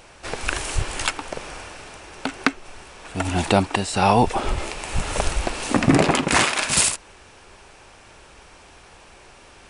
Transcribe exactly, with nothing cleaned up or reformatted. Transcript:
So I'm gonna dump this out.